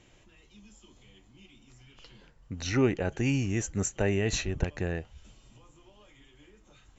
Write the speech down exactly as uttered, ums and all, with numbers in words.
джой а ты и есть настоящая такая